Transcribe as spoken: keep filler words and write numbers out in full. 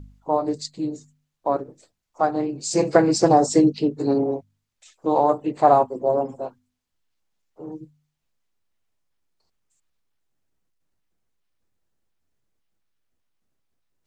College की और financial condition ऐसे ही ठीक नहीं है, तो और भी खराब हो जाएगा मेरा। तो